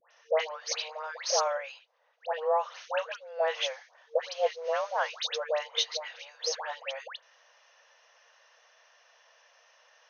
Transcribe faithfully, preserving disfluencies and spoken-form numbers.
Then was King Mark sorry, when wroth no good measure, that he had no knight to revenge his nephew, surrender it.